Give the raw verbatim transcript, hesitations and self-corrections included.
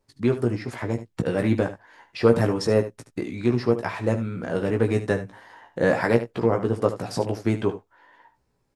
بيفضل يشوف حاجات غريبة، شوية هلوسات، يجيله شوية أحلام غريبة جدا، آه، حاجات رعب بتفضل تحصل له في بيته.